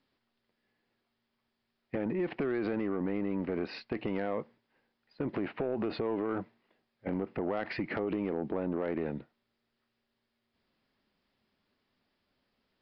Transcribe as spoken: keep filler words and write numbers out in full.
And if there is any remaining that is sticking out, simply fold this over, and with the waxy coating, it will blend right in.